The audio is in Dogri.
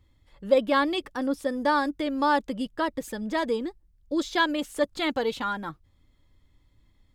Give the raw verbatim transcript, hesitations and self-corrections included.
वैज्ञानिक अनुसंधान ते म्हारत गी घट्ट समझा दे न, उस शा में सच्चैं परेशान आं।